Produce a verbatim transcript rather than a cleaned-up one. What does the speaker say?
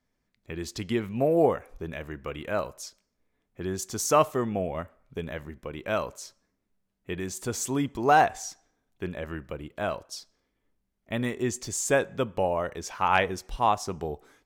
It is to give more than everybody else. It is to suffer more than everybody else. It is to sleep less than everybody else. And it is to set the bar as high as possible